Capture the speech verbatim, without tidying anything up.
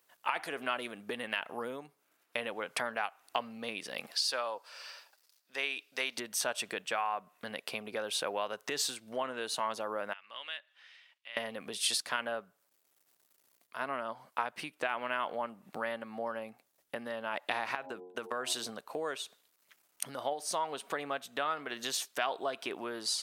I could have not even been in that room, and it would have turned out amazing. So they they did such a good job, and it came together so well that this is one of those songs I wrote in that moment, and it was just kind of, I don't know, I peeked that one out one random morning, and then I, I had the, the verses and the chorus, and the whole song was pretty much done, but it just felt like it was